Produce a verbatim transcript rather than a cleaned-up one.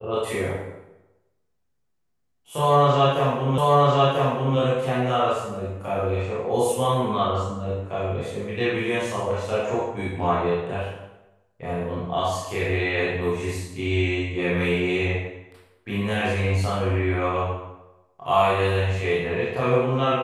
atıyor. Sonra zaten bunu sonra zaten bunların kendi arasındaki kargaşa, Osmanlı'nın arasındaki kargaşa. Bir de biliyorsun savaşlar çok büyük maliyetler. Yani bunun askeri, lojistiği, yemeği, binlerce insan ölüyor, ailelerin şeyleri. Tabii bunlar